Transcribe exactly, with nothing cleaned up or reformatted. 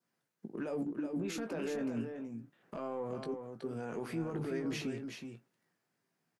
لا لا، وفي شوية أغاني. اه، هتوه هتوه، وفي برضه امشي.